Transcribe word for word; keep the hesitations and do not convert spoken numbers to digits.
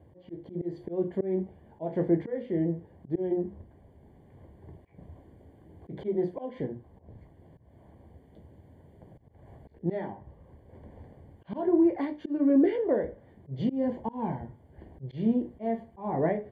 your kidneys filtering, ultrafiltration during the kidneys function. Now, how do we actually remember G F R? G F R, right?